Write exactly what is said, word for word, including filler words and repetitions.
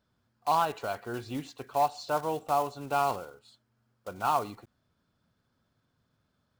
Eye trackers used to cost several thousand dollars, but now you can